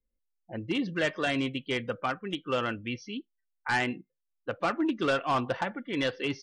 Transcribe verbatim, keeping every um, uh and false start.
and these black line indicate the perpendicular on B C and the perpendicular on the hypotenuse A C.